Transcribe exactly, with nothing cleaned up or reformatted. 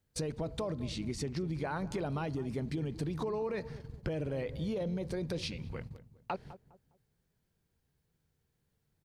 sei quattordici che si aggiudica anche la maglia di campione tricolore per I M trentacinque.